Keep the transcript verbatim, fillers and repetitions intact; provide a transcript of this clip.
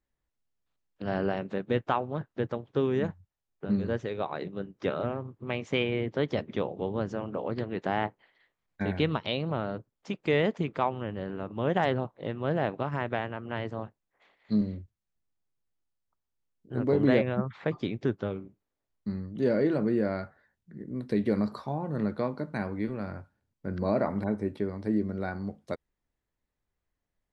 là làm về bê tông á, bê tông tươi Ừ. á, là người Ừ. ta sẽ gọi mình chở mang xe tới trạm trộn của mình xong đổ cho người ta. Thì cái À. mảng mà thiết kế thi công này, này là mới đây thôi, em mới làm có hai ba năm nay thôi, Ừ. là Với cũng bây giờ. đang ờ, phát triển từ từ. Ừ. Bây giờ ý là bây giờ thị trường nó khó nên là có cách nào kiểu là mình mở rộng theo thị trường thay vì mình làm một